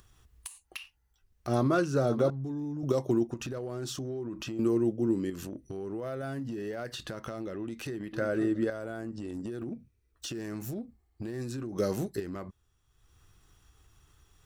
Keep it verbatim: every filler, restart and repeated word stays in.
Amazzi aga bbululu gakulukutira wansi w'olutindo olugulumivu olwa langi eya kitaka nga luliko ebitaala ebya langi enjeru, kyenvu n'enzirugavu emabbali.